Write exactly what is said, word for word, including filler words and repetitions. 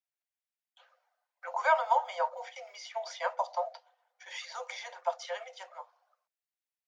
Le gouvernement m'ayant confié une mission si importante, je suis obligé de partir immédiatement.